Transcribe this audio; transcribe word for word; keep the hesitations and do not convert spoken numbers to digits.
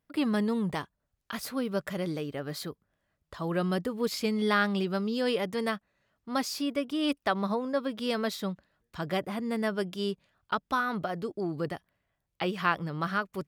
ꯃꯅꯨꯡꯗ ꯑꯁꯣꯏꯕ ꯈꯔ ꯂꯩꯔꯕꯁꯨ, ꯊꯧꯔꯝ ꯑꯗꯨꯕꯨ ꯁꯤꯟ ꯂꯥꯡꯂꯤꯕ ꯃꯤꯑꯣꯏ ꯑꯗꯨꯅ ꯃꯁꯤꯗꯒꯤ ꯇꯝꯍꯧꯅꯕꯒꯤ ꯑꯃꯁꯨꯡ ꯐꯒꯠꯍꯟꯅꯕꯒꯤ ꯑꯄꯥꯝꯕ ꯑꯗꯨ ꯎꯕꯗ ꯑꯩꯍꯥꯛꯅ ꯃꯍꯥꯛꯄꯨ